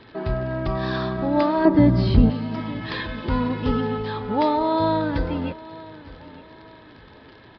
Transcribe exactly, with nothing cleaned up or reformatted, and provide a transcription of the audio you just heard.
我的情不因我的